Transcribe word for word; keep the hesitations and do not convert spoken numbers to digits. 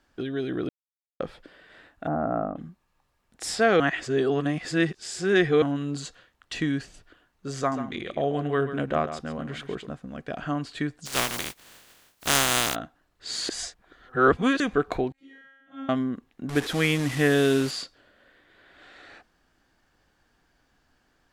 really, really, really tough. Um, so, Houndstooth Zombie. All one word, no dots, no underscores, nothing like that. Houndstooth Zombie. Uh, super cool. Um, between his